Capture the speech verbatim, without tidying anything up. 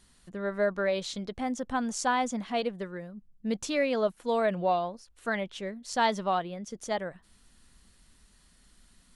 The reverberation depends upon the size and height of the room, material of floor and walls, furniture, size of audience, et cetera.